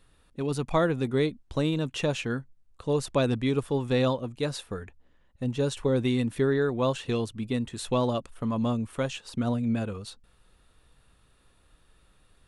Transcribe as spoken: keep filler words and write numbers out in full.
It was a part of the great plain of Cheshire, close by the beautiful Vale of Gesford, and just where the inferior Welsh hills begin to swell up from among fresh-smelling meadows.